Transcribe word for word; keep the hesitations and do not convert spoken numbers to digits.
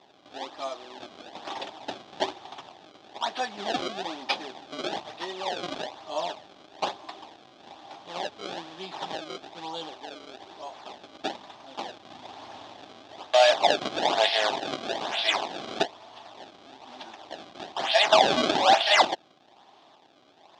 They caught me. I thought you had the name too. I didn't know. Oh. Well, that's the reason I'm going to limit it. Oh. Okay. I hope I have.